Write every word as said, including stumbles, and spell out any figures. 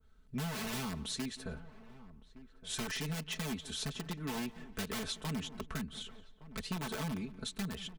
No alarm seized her. So she had changed to such a degree that it astonished the prince, but he was only astonished.